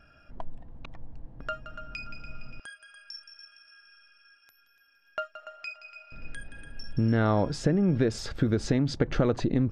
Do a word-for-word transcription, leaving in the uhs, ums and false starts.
Now, sending this through the same spectrality input